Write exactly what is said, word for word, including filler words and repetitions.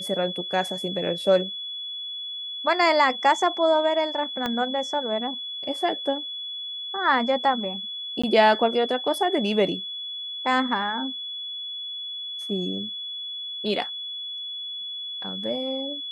encerrado en tu casa sin ver el sol. Bueno, en la casa pudo ver el resplandor del sol, ¿verdad? Exacto. Ah, yo también. Y ya cualquier otra cosa, delivery. Ajá. Sí. Mira. A ver.